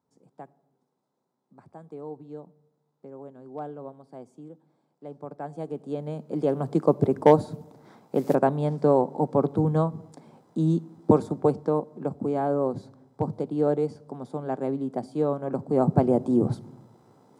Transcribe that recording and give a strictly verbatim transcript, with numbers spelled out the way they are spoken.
está bastante obvio, pero bueno, igual lo vamos a decir, la importancia que tiene el diagnóstico precoz, el tratamiento oportuno y, por supuesto, los cuidados posteriores, como son la rehabilitación o los cuidados paliativos.